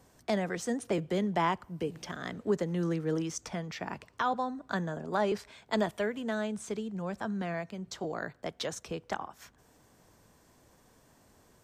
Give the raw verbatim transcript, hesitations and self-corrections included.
And ever since, they've been back big time with a newly released ten-track album, Another Life, and a thirty-nine city North American tour that just kicked off.